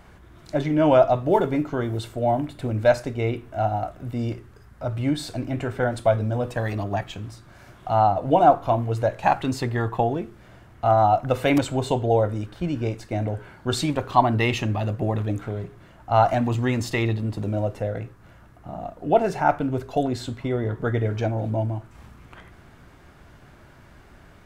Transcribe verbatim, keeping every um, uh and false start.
As you know, a, a board of inquiry was formed to investigate uh, the abuse and interference by the military in elections. Uh, one outcome was that Captain Sagir Kohli, uh, the famous whistleblower of the Akittigate scandal, received a commendation by the board of inquiry uh, and was reinstated into the military. Uh, what has happened with Kohli's superior, Brigadier General Momo?